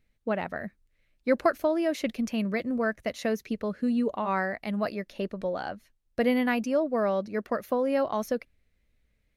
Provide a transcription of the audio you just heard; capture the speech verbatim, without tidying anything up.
Whatever. Your portfolio should contain written work that shows people who you are and what you're capable of. But in an ideal world, your portfolio also